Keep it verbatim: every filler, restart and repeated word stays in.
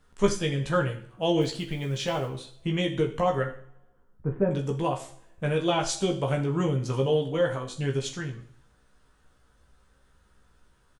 Twisting and turning, always keeping in the shadows, he made good progress, descended the bluff, and at last stood behind the ruins of an old warehouse near the stream.